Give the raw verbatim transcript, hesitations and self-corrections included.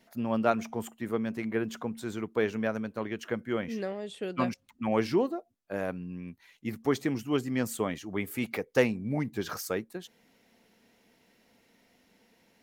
de não andarmos consecutivamente em grandes competições europeias, nomeadamente na Liga dos Campeões, não ajuda. Não, nos, não ajuda. Um, e depois temos duas dimensões. O Benfica tem muitas receitas.